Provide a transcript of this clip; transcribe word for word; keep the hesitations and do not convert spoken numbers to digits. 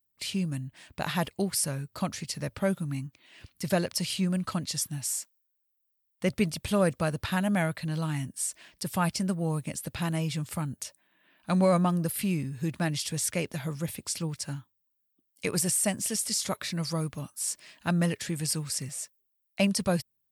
human, but had also, contrary to their programming, developed a human consciousness. They'd been deployed by the Pan-American Alliance to fight in the war against the Pan-Asian Front, and were among the few who'd managed to escape the horrific slaughter. It was a senseless destruction of robots and military resources, aimed to both